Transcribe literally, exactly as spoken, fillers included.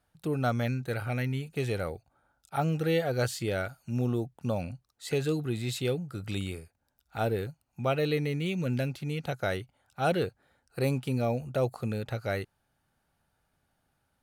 tournament देरहानायनि गेजेराव, Andre आगासिआ मुलुग नं सेजौ ब्रैजिसे आव गोग्लैयो आरो बादायलायनायनि मोनदांथिनि थाखाय आरो रेंकिंआव दावखोनो थाखाय